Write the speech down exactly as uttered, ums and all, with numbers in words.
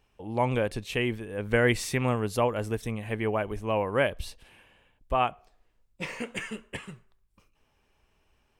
longer to achieve a very similar result as lifting a heavier weight with lower reps. But